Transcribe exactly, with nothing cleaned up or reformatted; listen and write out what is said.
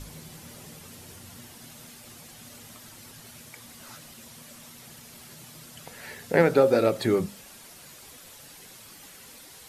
I'm going to dub that up to a